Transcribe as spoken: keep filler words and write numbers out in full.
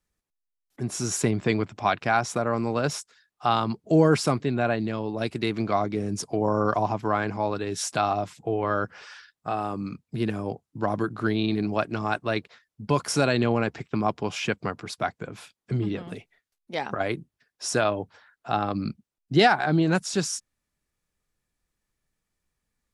and this is the same thing with the podcasts that are on the list, um, or something that I know like a David Goggins, or I'll have Ryan Holiday's stuff, or, um, you know, Robert Greene and whatnot, like books that I know when I pick them up will shift my perspective immediately. Mm-hmm. Yeah. Right. So, um, yeah, I mean, that's just,